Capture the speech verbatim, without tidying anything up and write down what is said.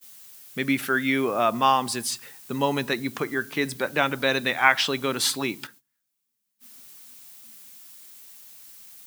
Maybe for you uh, moms, it's the moment that you put your kids down to bed and they actually go to sleep.